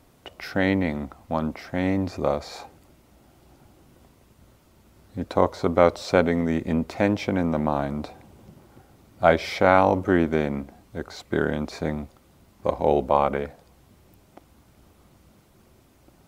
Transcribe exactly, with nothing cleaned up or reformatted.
training, one trains thus. He talks about setting the intention in the mind. I shall breathe in, experiencing the whole body.